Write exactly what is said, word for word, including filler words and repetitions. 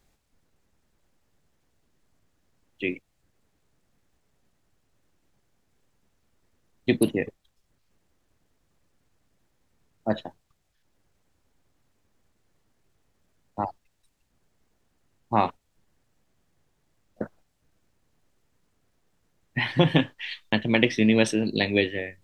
जी जी पूछिए। अच्छा। हाँ हाँ। मैथमेटिक्स यूनिवर्सल लैंग्वेज है।